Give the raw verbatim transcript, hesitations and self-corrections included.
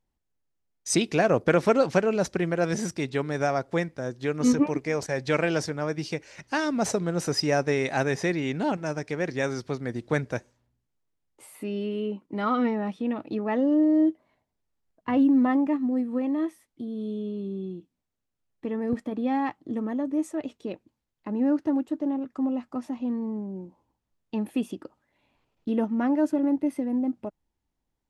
Sí, claro, pero fueron, fueron las primeras veces que yo me daba cuenta. Yo no sé Ujú. por qué, o sea, yo relacionaba y dije, ah, más o menos así ha de, ha de ser y no, nada que ver, ya después me di cuenta. Sí, no, me imagino. Igual hay mangas muy buenas y... Pero me gustaría, lo malo de eso es que a mí me gusta mucho tener como las cosas en, en físico. Y los mangas usualmente se venden por...